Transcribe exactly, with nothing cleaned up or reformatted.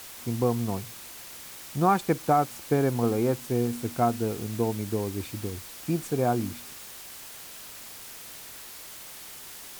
schimbăm noi. Nu așteptați pere mălăiețe să cadă în două mii douăzeci și doi. Fiți realiști.